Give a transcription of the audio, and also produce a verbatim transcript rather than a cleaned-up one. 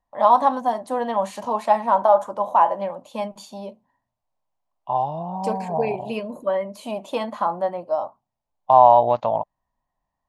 然后他们在就是那种石头山上到处都画的那种天梯。就是为哦。灵魂去天堂的那个哦，我懂了。